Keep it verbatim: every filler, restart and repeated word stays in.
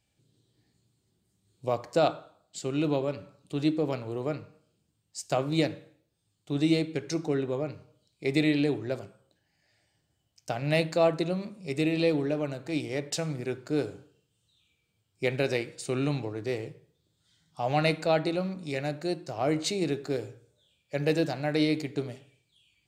வக்தா சொல்லுபவன் துதிப்பவன் ஒருவன், ஸ்தவ்யன் துதியை பெற்றுக்கொள்பவன் எதிரிலே உள்ளவன். தன்னை காட்டிலும் எதிரிலே உள்ளவனுக்கு ஏற்றம் இருக்கு என்றதை சொல்லும் பொழுதே அவனை காட்டிலும் எனக்கு தாழ்ச்சி இருக்கு என்றது தன்னடையே கிட்டுமே.